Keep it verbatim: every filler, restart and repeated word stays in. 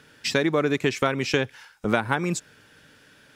بیشتری وارد کشور میشه و همین